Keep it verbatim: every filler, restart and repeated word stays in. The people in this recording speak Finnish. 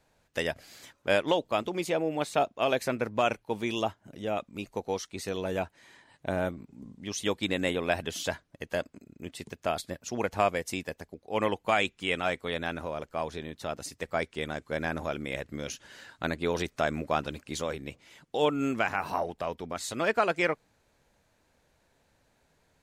Loukkaantumisia muun muassa Aleksander Barkovilla ja Mikko Koskisella ja Jussi Jokinen ei ole lähdössä, että nyt sitten taas ne suuret haaveet siitä, että kun on ollut kaikkien aikojen N H L-kausi, nyt saataisiin sitten kaikkien aikojen N H L-miehet myös ainakin osittain mukaan tuonne kisoihin, niin on vähän hautautumassa. No ekalla kierroksella